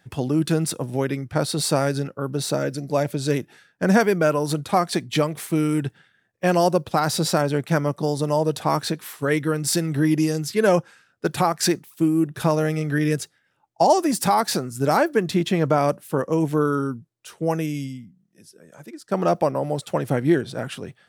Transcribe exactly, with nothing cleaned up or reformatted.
pollutants, avoiding pesticides and herbicides and glyphosate and heavy metals and toxic junk food and all the plasticizer chemicals and all the toxic fragrance ingredients, you know, the toxic food coloring ingredients, all of these toxins that I've been teaching about for over twenty, I think it's coming up on almost twenty-five years, actually.